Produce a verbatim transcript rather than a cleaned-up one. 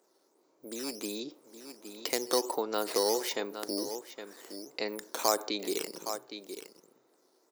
B D, Ketoconazole Shampoo, and Cartigain.